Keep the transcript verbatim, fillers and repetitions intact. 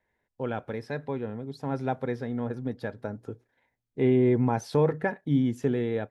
o la presa de pollo. A mí me gusta más la presa y no desmechar tanto. Eh, mazorca y se le